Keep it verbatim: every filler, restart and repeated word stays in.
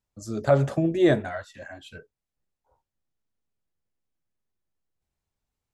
是它是通电的，而且还是